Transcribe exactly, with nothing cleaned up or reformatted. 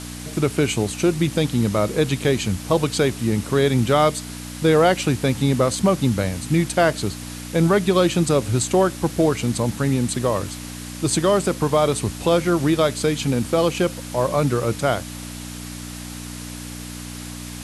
Elected officials should be thinking about education, public safety, and creating jobs. They are actually thinking about smoking bans, new taxes, and regulations of historic proportions on premium cigars. The cigars that provide us with pleasure, relaxation, and fellowship are under attack.